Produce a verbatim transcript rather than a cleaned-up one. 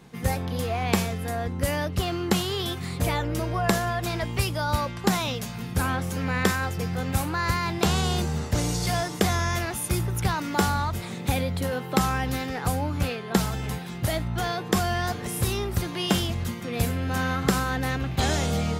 Lucky as a girl can be, traveling the world in a big old plane. Across the miles, people know my name. When the show's done, our secrets come off. Headed to a farm in an old hayloft. Best both worlds, it seems to be. But in my heart, I'm a country